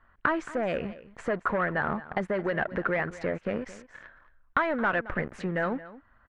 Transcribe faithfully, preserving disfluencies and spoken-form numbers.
"I say," said Coronel, as they went up the grand staircase, "I am not a prince, you know."